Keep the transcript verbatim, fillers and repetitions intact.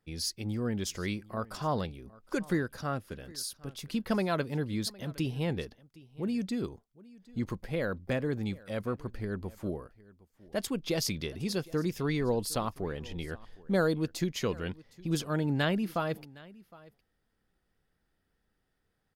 in your industry are calling you. Good for your confidence, but you keep coming out of interviews empty-handed. What do you do? You prepare better than you've ever prepared before. That's what Jesse did. He's a thirty-three-year-old software engineer, married with two children. He was earning ninety-five